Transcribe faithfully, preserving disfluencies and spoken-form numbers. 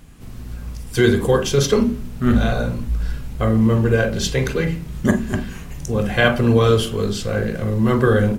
through the court system. Mm-hmm. Um, I remember that distinctly. What happened was, was I, I remember in,